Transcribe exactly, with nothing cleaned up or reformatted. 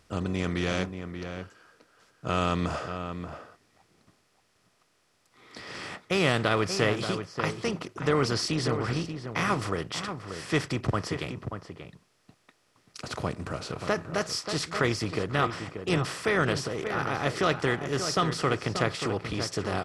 um, in the N B A. In the N B A. Um, um, and I would say, he, I, would say I think he, there was a season where he averaged fifty points a game. That's quite impressive. That, that's just crazy good. Now, in fairness, I, I feel like there is some sort of contextual piece to that.